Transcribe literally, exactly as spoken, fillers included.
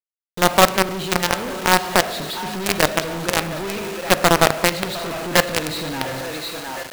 La porta original ha estat substituïda per un gran buit que perverteix l'estructura tradicional.